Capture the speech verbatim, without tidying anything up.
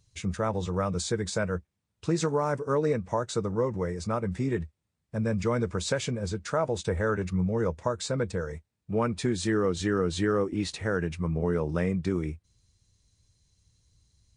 travels around the Civic Center, please arrive early and park so the roadway is not impeded, and then join the procession as it travels to Heritage Memorial Park Cemetery, one two zero zero zero East Heritage Memorial Lane, Dewey.